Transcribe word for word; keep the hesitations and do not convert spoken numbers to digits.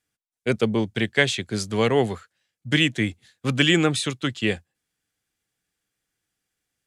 Это был приказчик из дворовых, бритый, в длинном сюртуке.